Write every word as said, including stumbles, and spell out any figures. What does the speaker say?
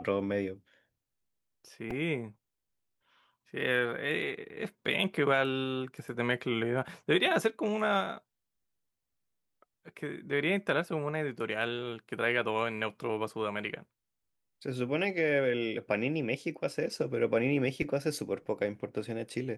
otro medio. Sí. Sí, eh, es penca igual que se te mezcle los idiomas. Debería hacer como una... Es que debería instalarse como una editorial que traiga todo en neutro para Sudamérica. Se supone que el Panini México hace eso, pero Panini México hace súper poca importación a Chile.